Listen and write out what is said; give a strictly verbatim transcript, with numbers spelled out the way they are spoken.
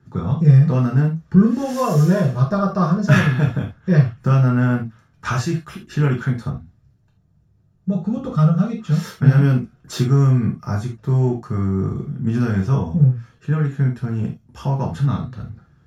고요. 예. 또 하나는 블룸버그가 원래 왔다 갔다 하는 사람입니다. 예. 또 하나는 다시 힐러리 클린턴. 뭐 그것도 가능하겠죠. 왜냐하면 지금 아직도 그 민주당에서 음. 힐러리 클린턴이 파워가 엄청 나왔다.